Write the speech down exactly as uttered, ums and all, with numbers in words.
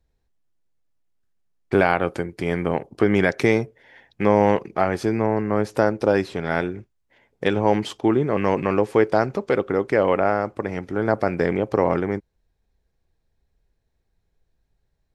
Claro, te entiendo. Pues mira que no, a veces no, no es tan tradicional el homeschooling, o no, no lo fue tanto, pero creo que ahora, por ejemplo, en la pandemia probablemente